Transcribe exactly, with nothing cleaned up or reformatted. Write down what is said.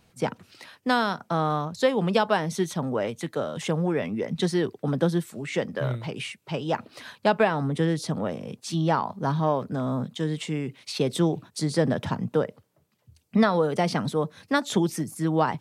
这样。那呃，所以我们要不然是成为这个选务人员，就是我们都是辅选的培训、嗯、培养，要不然我们就是成为机要，然后呢就是去协助执政的团队。那我有在想说，那除此之外